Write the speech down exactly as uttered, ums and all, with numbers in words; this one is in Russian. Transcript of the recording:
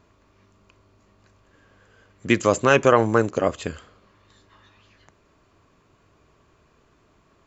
битва снайперов в майнкрафте